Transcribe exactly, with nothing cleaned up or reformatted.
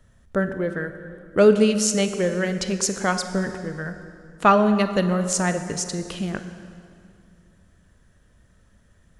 Burnt River. Road leaves Snake River and takes across Burnt River, following up the north side of this to the camp.